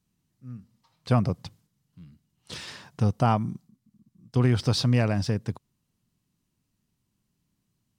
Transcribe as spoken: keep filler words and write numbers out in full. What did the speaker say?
Mm. Se on totta. Mm. Tota, tuli just tuossa mieleen se, että